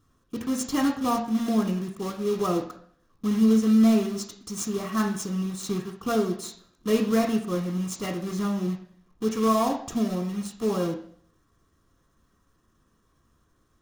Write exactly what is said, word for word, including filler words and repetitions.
It was ten o'clock in the morning before he awoke, when he was amazed to see a handsome new suit of clothes laid ready for him instead of his own, which were all torn and spoiled.